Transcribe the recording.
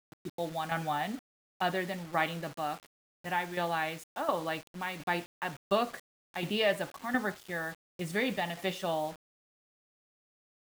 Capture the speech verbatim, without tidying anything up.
people one-on-one other than writing the book, that I realized, oh, like my, my book Ideas of Carnivore Cure is very beneficial